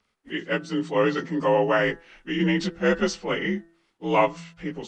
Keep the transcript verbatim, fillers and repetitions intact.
It ebbs and flows, it can go away, but you need to purposefully love people's